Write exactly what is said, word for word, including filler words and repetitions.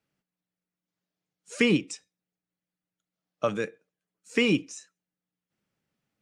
Feet of the feet.